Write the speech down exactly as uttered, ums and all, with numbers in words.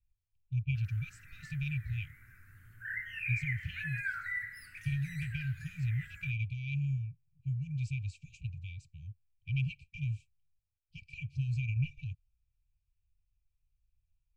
You get to waste the most of any player. And so if he did a little bit better closing, you're looking at a guy who, who wouldn't just have his first with the fastball. I mean, he could have, he could have closed out a million.